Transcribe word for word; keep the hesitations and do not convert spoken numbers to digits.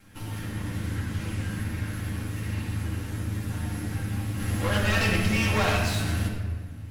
We're heading to Key West.